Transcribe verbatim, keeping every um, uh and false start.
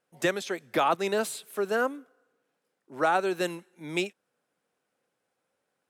demonstrate godliness for them rather than meet